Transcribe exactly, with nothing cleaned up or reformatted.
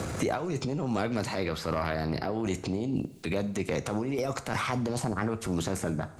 دي اول اتنين هم اجمد حاجه بصراحه، يعني اول اتنين بجد كده. طب قولي لي ايه اكتر حد مثلا عجبك في المسلسل ده؟